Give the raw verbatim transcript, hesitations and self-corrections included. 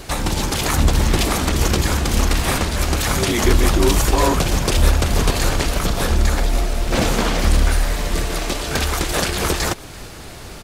Will you get me to a phone?